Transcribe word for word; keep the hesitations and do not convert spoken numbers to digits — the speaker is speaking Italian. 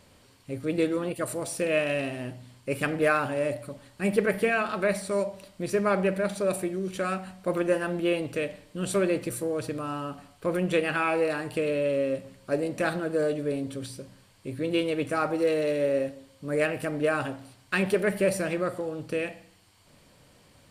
e quindi l'unica forse è, è cambiare, ecco. Anche perché adesso mi sembra abbia perso la fiducia proprio dell'ambiente, non solo dei tifosi, ma proprio in generale anche all'interno della Juventus, e quindi è inevitabile magari cambiare, anche perché se arriva Conte